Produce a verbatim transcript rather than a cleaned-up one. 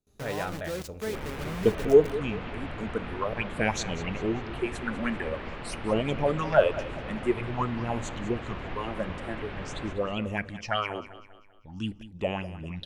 พยายามแบ่งตรงที่ The four team opened the rubbing fastener of an old casement window, sprang upon the ledge, and giving one last look of love and tenderness to her unhappy child, leaped down into